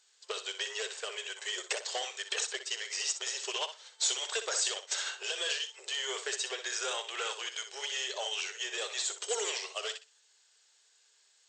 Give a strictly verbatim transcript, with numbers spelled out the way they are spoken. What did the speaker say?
Espace de baignade fermé depuis quatre ans, des perspectives existent, mais il faudra se montrer patient. La magie du Festival des Arts de la rue de Bouillé en juillet dernier se prolonge avec